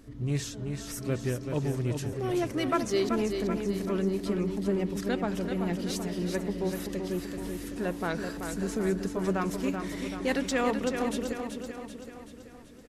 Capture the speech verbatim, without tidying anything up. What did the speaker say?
niż, niż w sklepie obuwniczym. No jak najbardziej. Nie jestem jakimś zwolennikiem chodzenia po sklepach, robienia jakichś takich zakupów w takich sklepach w cudzysłowie typowo damskich. Ja raczej obracam się